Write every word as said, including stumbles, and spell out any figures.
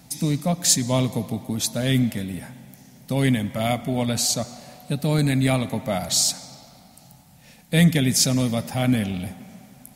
istui kaksi valkopukuista enkeliä, toinen pääpuolessa ja toinen jalkopäässä. Enkelit sanoivat hänelle,